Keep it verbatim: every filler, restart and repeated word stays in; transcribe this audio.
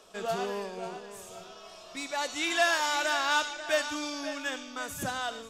بی بدیل عرب بدون مثل